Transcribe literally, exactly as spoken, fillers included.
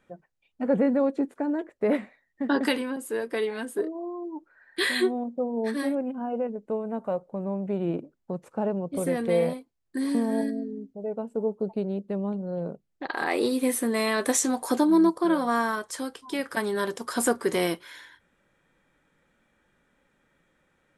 なんか全然落ち着かなくて。わかります、わかります。そう。でも、そう、お風はい。呂に入れると、なんか、こう、のんびり、こう、疲れもです取れて、よね。ううん、ん。それがすごく気に入ってます。ああ、いいですね。私も子供の頃そう。は、長期休暇になると家族で